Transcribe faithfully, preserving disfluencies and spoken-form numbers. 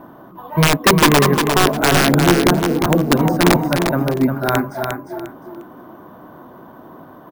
ntiyategereje ko arangiza ahubwo yahise amufata mu biganza